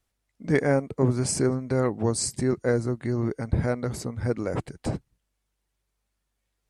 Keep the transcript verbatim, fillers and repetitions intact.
The end of the cylinder was still azo-Gilby and Henderson had left it.